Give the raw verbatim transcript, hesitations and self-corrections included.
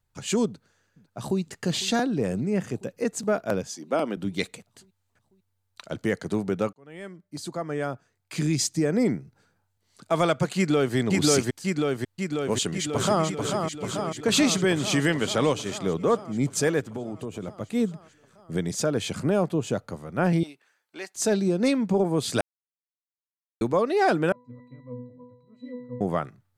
חשוד, אך הוא התקשה להניח את האצבע על הסיבה המדויקת. על פי הכתוב בדרכוניהם, עיסוקם היה קריסטיאנין, אבל הפקיד לא הבין רוסית. ראש המשפחה, קשיש בן שבעים ושלוש יש להודות, ניצל את בורותו של הפקיד, וניסה לשכנע אותו שהכוונה היא לצליינים פרובוסלבים. ובאונייה על מנת לבקר במקומות הקדושים, כמובן.